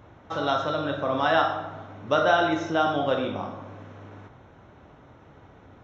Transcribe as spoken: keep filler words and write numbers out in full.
सल्लल्लाहु अलैहि वसल्लम ने फरमाया, बदाल इस्लाम गरीबा,